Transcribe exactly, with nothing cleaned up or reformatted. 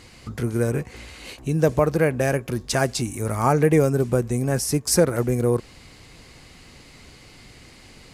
விட்டுருக்கிறாரு. இந்த படத்தோட டைரக்டர் சாச்சி, இவர் ஆல்ரெடி வந்துட்டு பார்த்தீங்கன்னா சிக்ஸர் அப்படிங்கிற ஒரு